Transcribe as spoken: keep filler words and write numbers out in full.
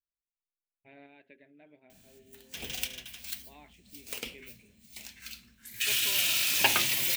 هتجنبها او ما اقعش فيها كده.